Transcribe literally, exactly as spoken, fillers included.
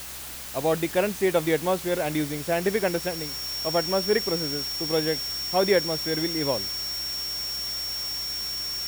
about the current state of the atmosphere and using scientific understanding of atmospheric processes to project how the atmosphere will evolve.